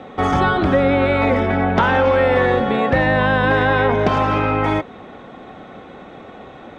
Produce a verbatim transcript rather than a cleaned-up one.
Someday I will be there.